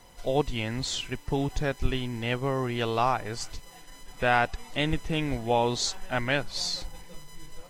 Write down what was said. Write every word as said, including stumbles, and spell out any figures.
audience reportedly never realized that anything was amiss.